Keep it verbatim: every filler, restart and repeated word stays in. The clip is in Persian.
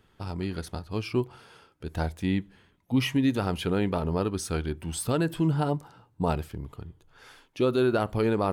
و همه قسمت‌هاش رو به ترتیب گوش میدید و همچنان این برنامه رو به سایر دوستانتون هم معرفی میکنید. جا داره در پایان